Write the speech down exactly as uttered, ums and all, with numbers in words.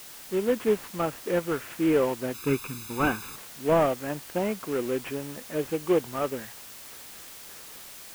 Religious must ever feel that they can bless, love, and thank religion as a good mother.